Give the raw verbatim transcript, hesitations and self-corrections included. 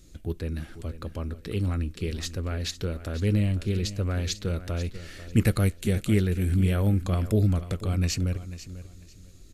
kuten vaikkapa nyt englanninkielistä väestöä tai venäjänkielistä väestöä tai mitä kaikkia kieliryhmiä onkaan, puhumattakaan esimerkiksi